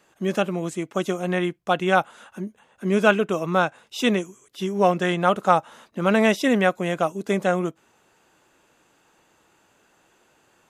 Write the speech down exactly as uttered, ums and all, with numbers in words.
အမျိုးသားဒီမိုကရေစီအဖွဲ့ချုပ် N L D ပါတီကအမျိုးသားလွှတ်တော်အမတ်ရှစ်နှစ်ကြီးဦးအောင်သိန်းနောက်တစ်ခါမြန်မာနိုင်ငံရှစ်နှစ်များကွန်ရက်ကဦးသိန်းတန်းဦးတို့